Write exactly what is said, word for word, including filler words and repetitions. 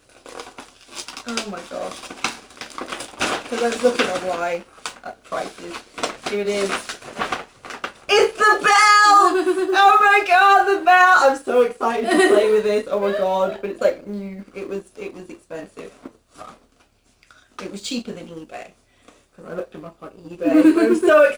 Oh my gosh. Because I was looking online at prices. Here it is. It's the bell! Oh my god, the bell! I'm so excited to play with this. Oh my god. But it's like, mm, it was it was expensive. It was cheaper than eBay. Because I looked them up on eBay. I'm so